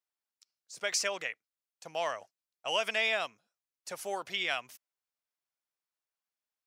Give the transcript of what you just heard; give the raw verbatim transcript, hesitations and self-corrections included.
Specs Tailgate, tomorrow, eleven A M to four P M